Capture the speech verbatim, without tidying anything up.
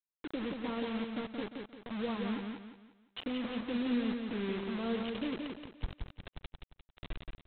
to the following subject. One. Changes the meaning to large case.